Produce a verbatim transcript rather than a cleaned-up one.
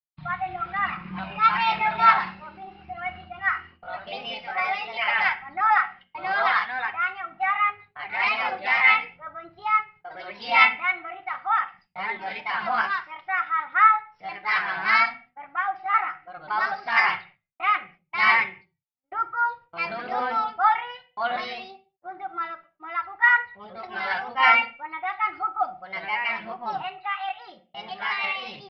Opini toleransi menolak, menolak, menolak adanya ujaran, adanya ujaran kebencian, kebencian dan berita hoax, dan berita hoax serta hal-hal, serta hal-hal berbau sara, berbau sara dan dan dukung, mendukung Polri, Polri untuk melakukan, untuk melakukan penegakan hukum, penegakan hukum N K R I, N K R I